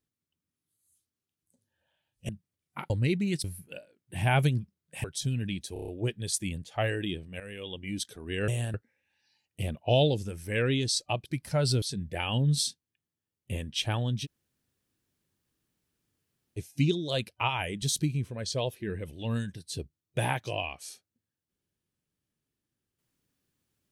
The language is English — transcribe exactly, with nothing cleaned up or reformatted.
And well, maybe it's uh, having the opportunity to witness the entirety of Mario Lemieux's career and, and all of the various ups because of ups and downs and challenges. I feel like I, just speaking for myself here, have learned to back off.